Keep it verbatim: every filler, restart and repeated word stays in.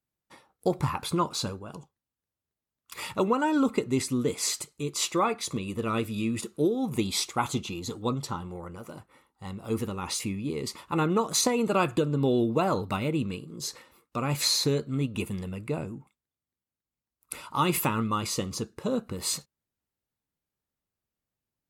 Or perhaps not so well. And when I look at this list, it strikes me that I've used all these strategies at one time or another um, over the last few years. And I'm not saying that I've done them all well by any means, but I've certainly given them a go. I found my sense of purpose